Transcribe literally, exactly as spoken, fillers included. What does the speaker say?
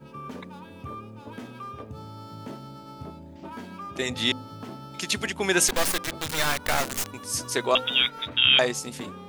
Entendi. Que tipo de comida você gosta de cozinhar em casa? Você gosta de... Enfim.